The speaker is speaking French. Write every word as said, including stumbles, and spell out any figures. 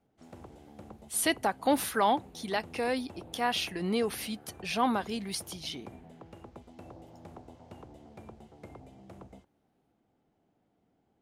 C'est à Conflans qu'il accueille et cache le néophyte Jean-Marie Lustiger.